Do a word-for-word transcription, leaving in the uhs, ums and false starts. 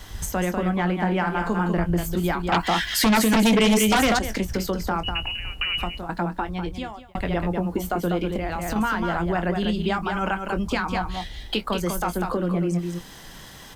storia, storia coloniale italiana come andrebbe studiata. Sui nostri libri di storia c'è scritto soltanto fatto la campagna di Etiopia, che abbiamo conquistato l'Eritrea e la Somalia, la guerra di Libia, ma non raccontiamo che cosa è stato il colonialismo